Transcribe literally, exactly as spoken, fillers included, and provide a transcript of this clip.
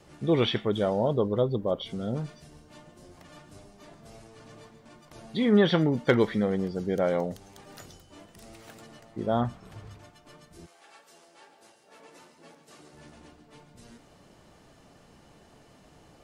Dużo się podziało, dobra, zobaczmy. Dziwi mnie, czemu tego Finowie nie zabierają. Chwila.